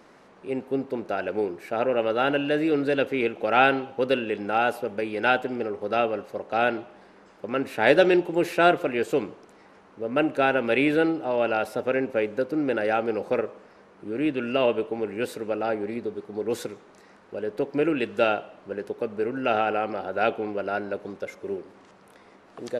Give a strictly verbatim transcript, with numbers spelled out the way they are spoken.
इन कुंतुम तालमून शहर रमज़ान अल्लज़ी उन्ज़िल फ़ीहिल क़ुरान हुदल लिन्नास व बय्यिनातिम मिनल हुदा वल फ़ुरक़ान फ़मन शहिद मिनकुमुश शहर फ़लयसुम व मन कान मरीज़न औ अला सफ़रिन फ़इद्दतुन मिन अय्यामिन उख़र युरीदुल्लाहु बिकुमुल युस्र व ला युरीदु बिकुमुल उस्र व लितुकमिलुल इद्दा व लितुकब्बिरुल्लाह अला मा हदाकुम व लअल्लकुम तशकुरून। इनका